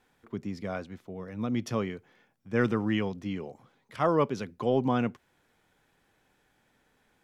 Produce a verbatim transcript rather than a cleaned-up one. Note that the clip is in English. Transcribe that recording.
with these guys before, and let me tell you, they're the real deal. ChiroUp is a gold mine of